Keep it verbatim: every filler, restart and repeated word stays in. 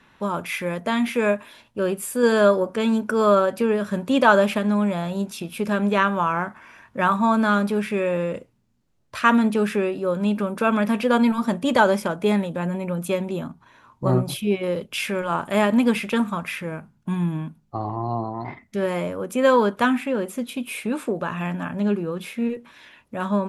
不好吃。但是有一次，我跟一个就是很地道的山东人一起去他们家玩儿，然后呢，就是他们就是有那种专门儿他知道那种很地道的小店里边儿的那种煎饼，我们嗯，去吃了。哎呀，那个是真好吃。嗯，哦，对，我记得我当时有一次去曲阜吧，还是哪儿那个旅游区。